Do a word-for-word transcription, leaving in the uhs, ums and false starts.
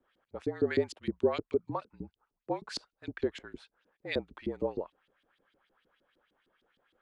Nothing remains to be brought but mutton, books, and pictures, and the pianola.